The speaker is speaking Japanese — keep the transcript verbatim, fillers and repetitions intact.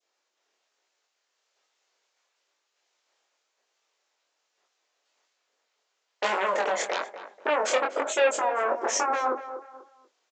あ、本当ですか。でも、それこそ、その、その、